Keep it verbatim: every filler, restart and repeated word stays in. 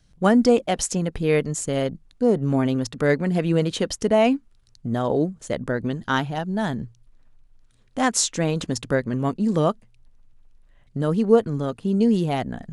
One day Epstein appeared and said, "Good morning, Mister Bergman. Have you any chips today?" "No," said Bergman, "I have none." "That's strange, Mister Bergman. Won't you look?" No, he wouldn't look. He knew he had none.